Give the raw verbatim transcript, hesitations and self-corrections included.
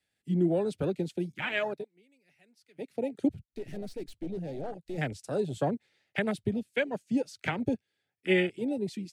i New Orleans Pelicans, fordi jeg er jo den mening, at han skal væk fra den klub. Det, han har slet ikke spillet her i år. Det er hans tredje sæson. Han har spillet femogfirs kampe øh, indledningsvis.